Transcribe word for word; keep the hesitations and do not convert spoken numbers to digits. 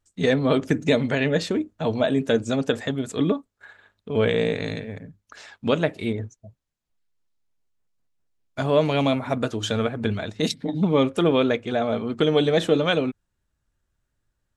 يا اما وجبه جمبري مشوي او مقلي، انت زي ما انت بتحب بتقول له. و بقول لك ايه، هو ما ما ما حبتوش، انا بحب المقلي. قلت له بقول لك ايه، لا كل ما يقول لي مشوي ولا مقلي